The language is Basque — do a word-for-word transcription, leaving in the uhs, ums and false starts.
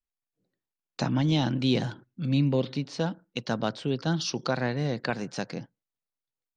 Tamaina handia, min bortitza eta batzuetan sukarra ere ekar ditzake.